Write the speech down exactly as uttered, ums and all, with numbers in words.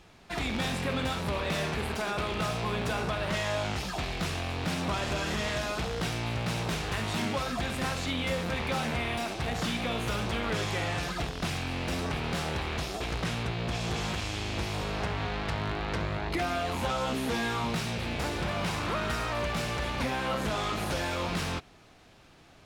Man's coming up for air, cause the crowd all love pulling down by the hair, by the hair. And she wonders how she ever got hair, and she goes under again. Girls on film. Girls on film.